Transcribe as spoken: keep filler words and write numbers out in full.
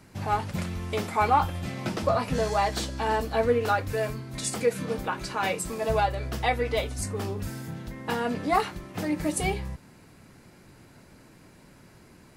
in Primark. I've got like a little wedge. Um, I really like them. Just good for with black tights. I'm going to wear them every day to school. Um, yeah, really pretty.